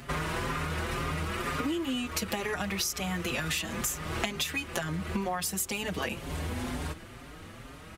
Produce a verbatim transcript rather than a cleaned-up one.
We need to better understand the oceans and treat them more sustainably.